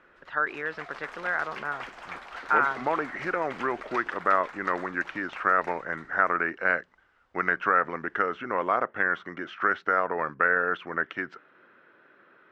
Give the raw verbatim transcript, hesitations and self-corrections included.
with her ears in particular, I don't know. Well, um, Monique, hit on real quick about, you know, when your kids travel and how do they act when they're traveling, because, you know, a lot of parents can get stressed out or embarrassed when their kids